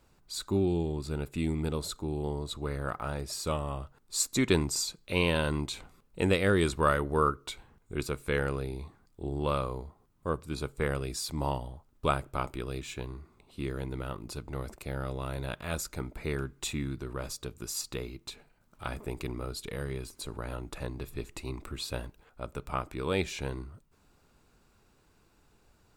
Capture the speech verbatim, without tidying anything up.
schools and a few middle schools where I saw students, and in the areas where I worked, there's a fairly low, or there's a fairly small Black population here in the mountains of North Carolina as compared to the rest of the state. I think in most areas it's around ten to fifteen percent of the population.